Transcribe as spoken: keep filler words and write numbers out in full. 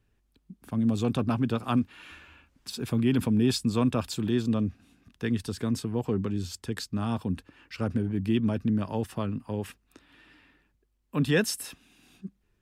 Ich fange immer Sonntagnachmittag an, das Evangelium vom nächsten Sonntag zu lesen, dann denke ich das ganze Woche über dieses Text nach und schreibe mir Begebenheiten, die mir auffallen, auf. Und jetzt